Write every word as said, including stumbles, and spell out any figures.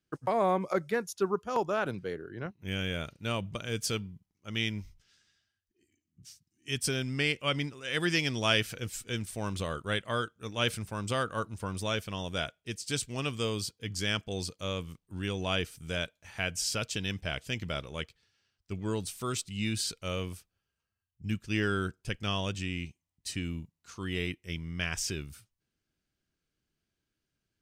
bomb against to repel that invader, you know? Yeah, yeah. No, but it's a, I mean, it's an, I mean, everything in life informs art, right? Art, life informs art, art informs life and all of that. It's just one of those examples of real life that had such an impact. Think about it. Like the world's first use of nuclear technology to create a massive